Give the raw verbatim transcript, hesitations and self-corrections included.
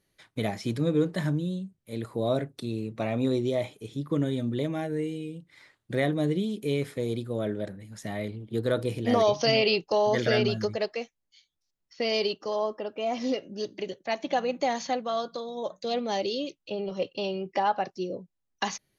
Mira, si tú me preguntas a mí, el jugador que para mí hoy día es, es ícono y emblema de Real Madrid es Federico Valverde. O sea, él- yo creo que es el No, A D N Federico, del Real Federico, Madrid. creo que Federico, creo que es- prácticamente ha salvado todo, todo el Madrid en los, en cada partido.